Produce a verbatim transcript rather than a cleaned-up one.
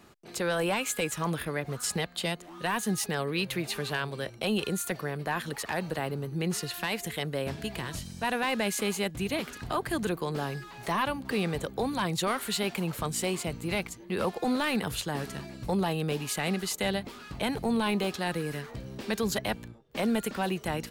Terwijl jij steeds handiger werd met Snapchat, razendsnel retweets verzamelde en je Instagram dagelijks uitbreidde met minstens vijftig megabyte aan pika's, waren wij bij C Z Direct ook heel druk online. Daarom kun je met de online zorgverzekering van C Z Direct nu ook online afsluiten, online je medicijnen bestellen en online declareren. Met onze app en met de kwaliteit